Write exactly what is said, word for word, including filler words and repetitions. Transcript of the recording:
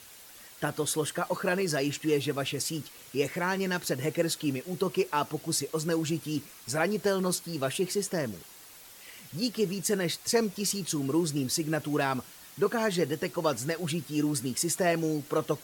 Tato složka ochrany zajišťuje, že vaše síť je chráněna před hackerskými útoky a pokusy o zneužití zranitelností vašich systémů. Díky více než třem tisícům různým signaturám dokáže detekovat zneužití různých systémů, protokolů